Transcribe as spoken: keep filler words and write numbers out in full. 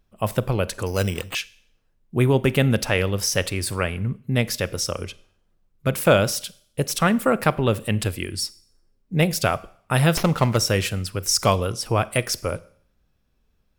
of the political lineage. We will begin the tale of Seti's reign next episode. But first, it's time for a couple of interviews. Next up, I have some conversations with scholars who are expert